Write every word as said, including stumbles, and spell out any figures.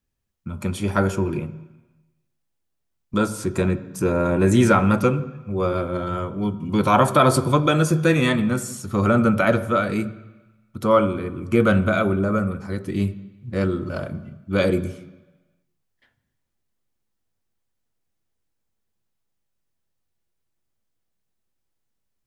ما كانش في حاجة شغل يعني. بس كانت آه، لذيذة عامة و... واتعرفت على ثقافات بقى الناس التانية، يعني الناس في هولندا انت عارف بقى ايه، بتوع ال- الجبن بقى واللبن والحاجات ايه هي البقري دي.